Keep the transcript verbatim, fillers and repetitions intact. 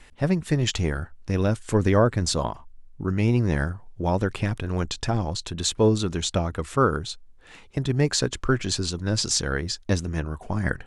Having finished here, they left for the Arkansas, remaining there while their captain went to Taos to dispose of their stock of furs and to make such purchases of necessaries as the men required.